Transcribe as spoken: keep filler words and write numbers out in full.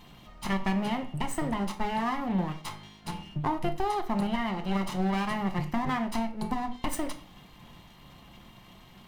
Pero también es el del peor humor. Aunque toda la familia debería actuar en el restaurante, Bob es el